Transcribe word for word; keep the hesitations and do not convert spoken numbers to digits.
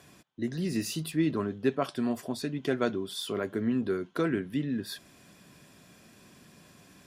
L'église est située dans le département français du Calvados, sur la commune de Colleville.